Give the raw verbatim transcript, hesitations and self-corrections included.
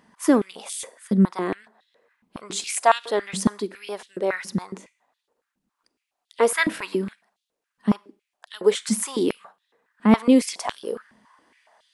"So nice," said Madame, and she stopped under some degree of embarrassment. "I sent for you. I, I wish to see you. I have news to tell you."